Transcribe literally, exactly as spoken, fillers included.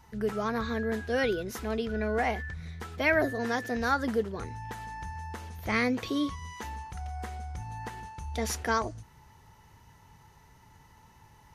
good one, one hundred thirty, and it's not even a rare. Ferrothorn, that's another good one. Phanpy, Duskull,